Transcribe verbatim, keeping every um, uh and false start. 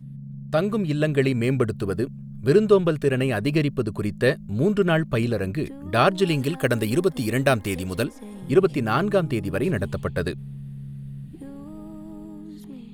தங்கும் இல்லங்களை மேம்படுத்துவது, விருந்தோம்பல் திறனை அதிகரிப்பது குறித்த மூன்று நாள் பயிலரங்கு டார்ஜிலிங்கில் கடந்த இருபத்தி இரண்டாம் தேதி முதல் இருபத்தி நான்காம் தேதி வரை நடத்தப்பட்டது.